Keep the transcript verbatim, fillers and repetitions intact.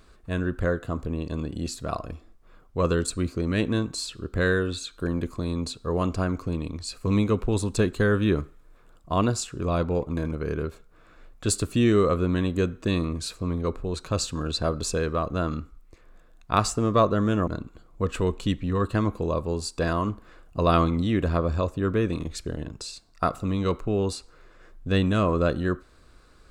and repair company in the East Valley. Whether it's weekly maintenance, repairs, green to cleans, or one-time cleanings, Flamingo Pools will take care of you. Honest, reliable, and innovative. Just a few of the many good things Flamingo Pools customers have to say about them. Ask them about their mineral, which will keep your chemical levels down, allowing you to have a healthier bathing experience. At Flamingo Pools, they know that your